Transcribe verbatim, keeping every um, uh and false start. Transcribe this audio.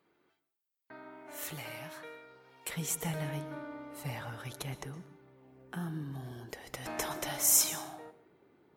Flair, cristallerie, verrerie cadeau, un monde de tentations.